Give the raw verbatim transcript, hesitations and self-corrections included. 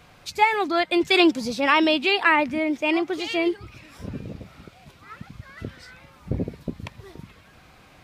Stand will do it in sitting position. I'm A J. I did it in standing position.